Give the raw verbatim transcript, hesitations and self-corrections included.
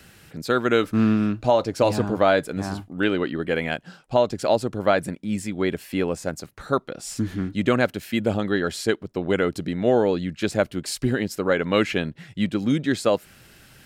conservative. Mm, Politics also yeah, provides, and this yeah. is really what you were getting at, politics also provides an easy way to feel a sense of purpose. Mm-hmm. You don't have to feed the hungry or sit with the widow to be moral. You just have to experience the right emotion. You delude yourself